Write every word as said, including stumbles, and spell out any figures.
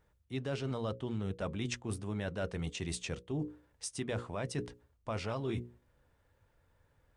И даже на латунную табличку с двумя датами через черту с тебя хватит, пожалуй.